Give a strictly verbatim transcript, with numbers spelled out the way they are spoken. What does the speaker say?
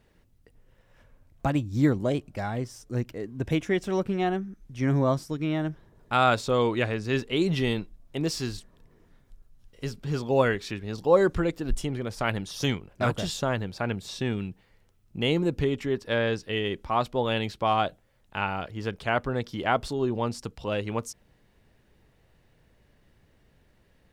About a year late, guys. Like, the Patriots are looking at him. Do you know who else is looking at him? Uh, so, yeah, his his agent, and this is his his lawyer, excuse me. His lawyer predicted the team's going to sign him soon. Not okay. just sign him, sign him soon. Name the Patriots as a possible landing spot. Uh, he said Kaepernick, he absolutely wants to play. He wants